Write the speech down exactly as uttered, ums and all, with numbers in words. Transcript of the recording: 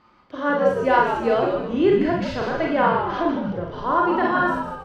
उत्पादस्यास्य दीर्घक्षमतया अहं प्रभावितः अस्मि।